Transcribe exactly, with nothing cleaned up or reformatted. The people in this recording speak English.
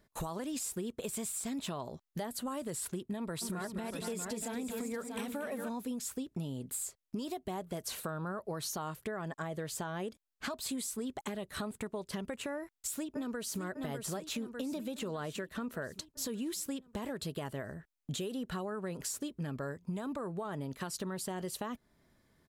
Quality sleep is essential. That's why the Sleep Number Smart Bed is designed for your ever-evolving sleep needs. Need a bed that's firmer or softer on either side? Helps you sleep at a comfortable temperature? Sleep Number Smart Beds let you individualize your comfort, so you sleep better together. J D Power ranks Sleep Number number one in customer satisfaction.